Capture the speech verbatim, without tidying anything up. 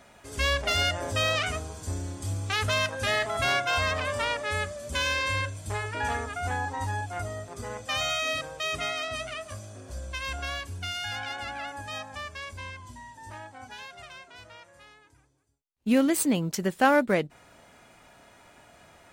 You're listening to The Thoroughbred